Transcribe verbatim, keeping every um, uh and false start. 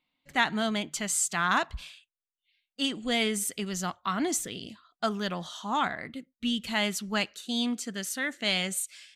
that moment to stop, it was, it was honestly a little hard, because what came to the surface